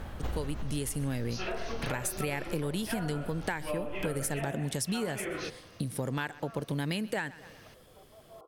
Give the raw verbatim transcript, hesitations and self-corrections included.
COVID diecinueve. Rastrear el origen de un contagio puede salvar muchas vidas. Informar oportunamente a